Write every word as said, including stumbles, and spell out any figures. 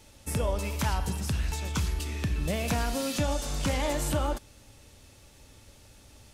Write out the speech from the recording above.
네 앞에서 사라져줄게. 내가 부족해서